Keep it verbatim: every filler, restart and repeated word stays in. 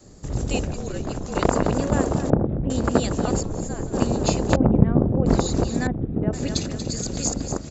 Ты дура и курица, поняла? Ты нет, я сказала, ты ничего не находишь, и надо тебя вычеркнуть из списка.